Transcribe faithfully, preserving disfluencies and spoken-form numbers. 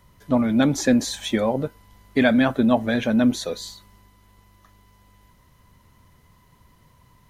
dans le Namsensfjord et la mer de Norvège à Namsos.